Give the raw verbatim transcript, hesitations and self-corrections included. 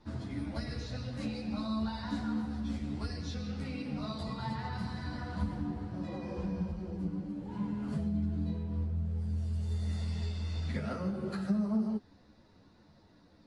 Come, come.